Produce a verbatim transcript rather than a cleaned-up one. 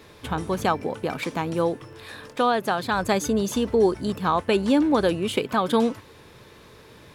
传播效果表示担忧。周二早上，在悉尼西部一条被淹没的雨水道中，